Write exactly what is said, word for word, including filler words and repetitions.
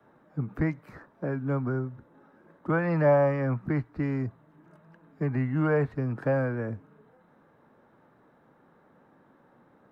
and pick at number twenty-nine and fifty in the U S and Canada.